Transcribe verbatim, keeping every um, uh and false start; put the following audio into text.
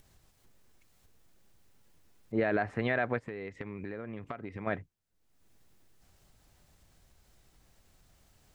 Y a la señora pues se, se le da un infarto y se muere.